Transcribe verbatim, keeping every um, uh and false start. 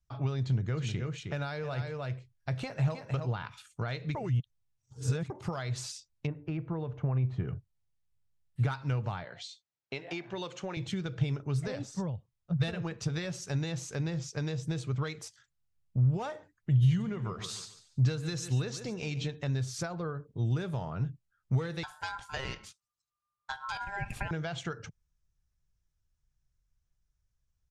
willing to negotiate. To negotiate. And I and like, I like, I can't help I can't but help. laugh, right? Because the price in April of twenty-two got no buyers. In yeah. April of twenty-two, the payment was this. April. Okay. Then it went to this and this and this and this and this with rates. What universe does this, this listing agent and this seller live on where they an investor at